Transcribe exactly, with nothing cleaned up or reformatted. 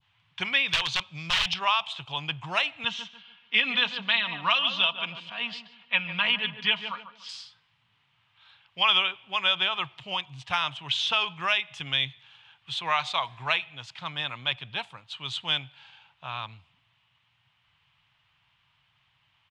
To me, that was a major obstacle. And the greatness in this man rose up and faced and made a difference. One of the one of the other points times were so great to me, was where I saw greatness come in and make a difference, was when um,